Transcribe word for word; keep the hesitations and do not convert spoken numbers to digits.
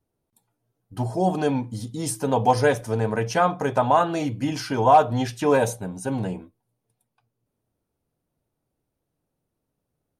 Духовним й істинно божественним речам притаманний більший лад, ніж тілесним, земним.